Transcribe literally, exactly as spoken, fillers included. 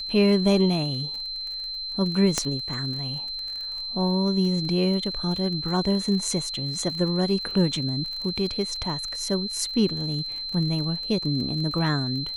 Here they lay, a grisly family, all these dear departed brothers and sisters of the ruddy clergyman who did his task so speedily when they were hidden in the ground.